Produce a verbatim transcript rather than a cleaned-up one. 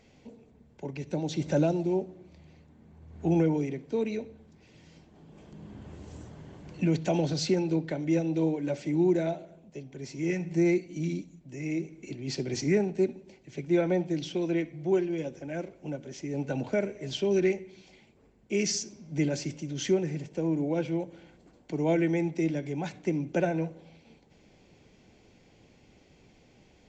porque estamos instalando un nuevo directorio. Lo estamos haciendo cambiando la figura del presidente y del vicepresidente. Efectivamente, el SODRE vuelve a tener una presidenta mujer. El SODRE es de las instituciones del Estado uruguayo probablemente la que más temprano